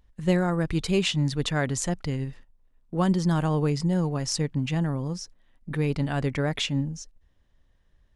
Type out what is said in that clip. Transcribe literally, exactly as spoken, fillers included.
There are reputations which are deceptive. One does not always know why certain generals, great in other directions,